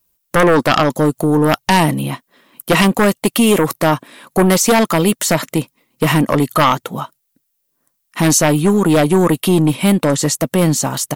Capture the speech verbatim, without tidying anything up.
Tololta alkoi kuulua ääniä, ja hän koetti kiiruhtaa, kunnes jalka lipsahti ja hän oli kaatua. Hän sai juuri ja juuri kiinni hentoisesta pensaasta,